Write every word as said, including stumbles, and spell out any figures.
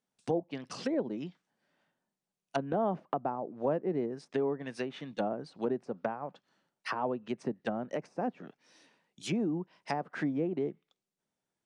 spoken clearly enough about what it is the organization does, what it's about, how it gets it done, et cetera. You have created